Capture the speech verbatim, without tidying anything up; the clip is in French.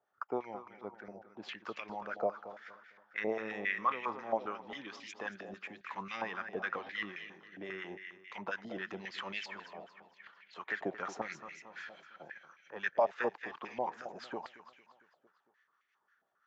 Exactement, exactement. Je suis totalement d'accord. Et malheureusement aujourd'hui, le système des études qu'on a et la pédagogie, il est, comme tu as dit, il est dimensionné sur, sur quelques personnes. Elle n'est pas faite pour tout le monde, ça, c'est sûr.